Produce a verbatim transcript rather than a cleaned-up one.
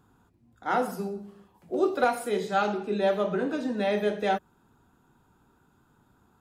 Azul, o tracejado que leva a Branca de Neve até a